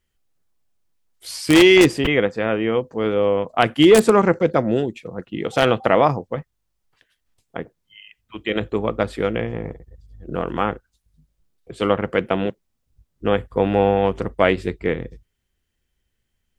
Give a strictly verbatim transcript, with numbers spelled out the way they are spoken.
Sí, sí, gracias a Dios puedo. Aquí eso lo respetan mucho, aquí, o sea, en los trabajos, pues. Aquí tú tienes tus vacaciones normal, eso lo respetan mucho. No es como otros países que,